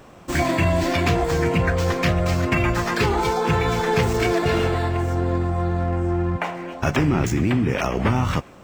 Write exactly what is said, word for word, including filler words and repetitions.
אתם מאזינים לארבע